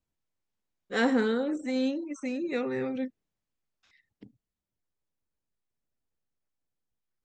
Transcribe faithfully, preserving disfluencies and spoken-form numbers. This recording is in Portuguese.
Aham, sim, sim, eu lembro.